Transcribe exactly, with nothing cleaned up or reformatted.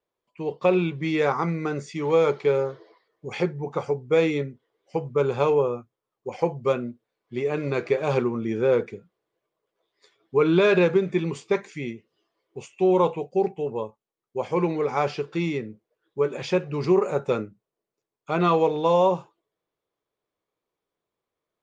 قلبي عمن سواك، أحبك حبين، حب الهوى وحبا لأنك أهل لذاك. ولادة بنت المستكفي أسطورة قرطبة وحلم العاشقين والأشد جرأة. أنا والله